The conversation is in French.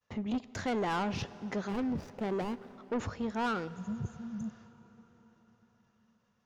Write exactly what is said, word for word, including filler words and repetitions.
Public très large, Gram Scala offrira un